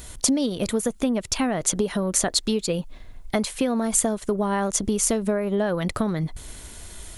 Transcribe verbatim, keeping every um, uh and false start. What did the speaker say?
To me it was a thing of terror to behold such beauty, and feel myself the while to be so very low and common.